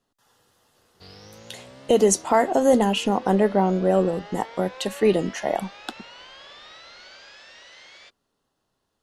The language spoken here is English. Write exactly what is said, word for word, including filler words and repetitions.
It is part of the National Underground Railroad network to Freedom Trail.